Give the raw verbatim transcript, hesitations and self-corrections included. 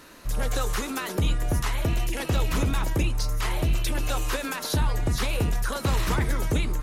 Turned up with my niggas, turned up with my bitches, turned up in my show, yeah, cause I'm right here with me.